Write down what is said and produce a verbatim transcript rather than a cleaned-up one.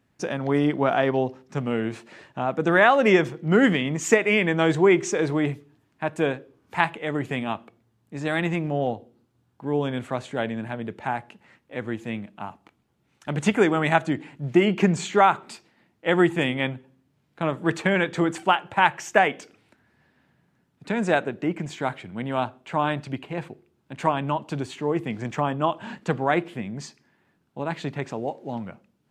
and we were able to move. Uh, but the reality of moving set in in those weeks as we had to pack everything up. Is there anything more grueling and frustrating than having to pack everything up? And particularly when we have to deconstruct everything and kind of return it to its flat pack state. It turns out that deconstruction, when you are trying to be careful and trying not to destroy things and trying not to break things, well, it actually takes a lot longer